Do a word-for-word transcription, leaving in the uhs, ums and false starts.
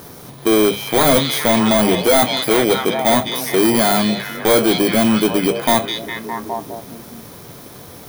the sludge from my adapter with epoxy and flooded it into the epoxy.